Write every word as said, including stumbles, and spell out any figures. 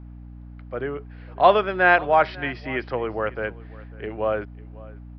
But it, other than that, Washington D C is totally worth it. It was